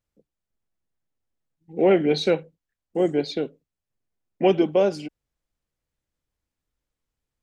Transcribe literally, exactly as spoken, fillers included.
Ouais, bien sûr. Ouais, bien sûr. Moi, de base,